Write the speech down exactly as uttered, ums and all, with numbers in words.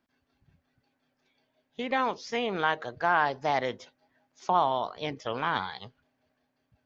He don't seem like a guy that'd fall into line.